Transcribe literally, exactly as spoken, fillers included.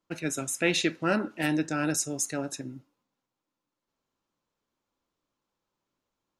Replicas of Spaceship One and a dinosaur skeleton.